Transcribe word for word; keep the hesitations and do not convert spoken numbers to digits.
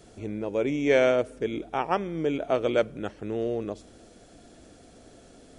النظرية في الأعم الأغلب نحن نص